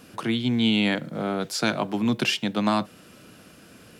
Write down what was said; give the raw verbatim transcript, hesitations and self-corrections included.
В Україні це або внутрішній донат,